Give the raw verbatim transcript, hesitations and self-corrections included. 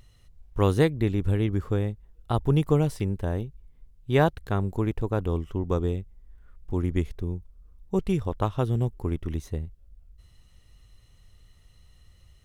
Project ডেলিভাৰীৰ বিষয়ে আপুনি কৰা চিন্তাই ইয়াত কাম কৰি থকা দলটোৰ বাবে পৰিৱেশটো অতি হতাশাজনক কৰি তুলিছে।